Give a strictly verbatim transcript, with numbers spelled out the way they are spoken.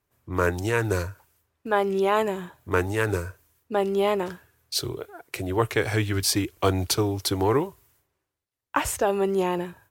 Mañana. Mañana. Mañana. Mañana. So, can you work out how you would say until tomorrow? Hasta mañana.